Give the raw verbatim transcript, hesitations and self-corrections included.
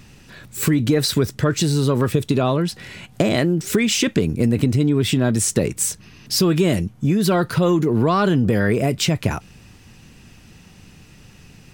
free gifts with purchases over fifty dollars, and free shipping in the contiguous United States. So again, use our code Roddenberry at checkout.